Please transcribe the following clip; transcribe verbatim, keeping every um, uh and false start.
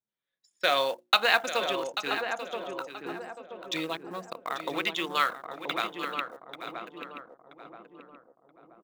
So, of the episodes you listen to, who do you like the most so far? Or what did you learn about other people?